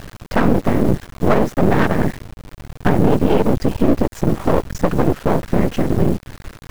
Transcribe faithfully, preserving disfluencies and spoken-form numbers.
Tell me then, what is the matter? I may be able to hint at some hope, said Wingfold very gently.